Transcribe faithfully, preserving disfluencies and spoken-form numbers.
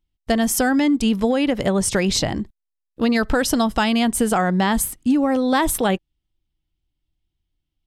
than a sermon devoid of illustration. When your personal finances are a mess, you are less likely